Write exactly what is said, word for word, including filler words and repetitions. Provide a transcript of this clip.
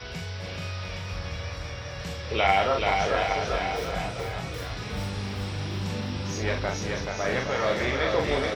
Claro, claro, claro, claro. Sí, acá sí, acá vaya, pero aquí me comunico.